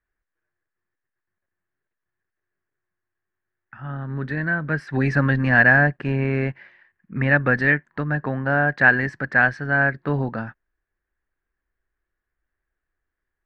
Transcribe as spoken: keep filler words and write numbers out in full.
हाँ, मुझे ना बस वही समझ नहीं आ रहा कि मेरा बजट तो मैं कहूँगा चालीस पचास हज़ार तो होगा।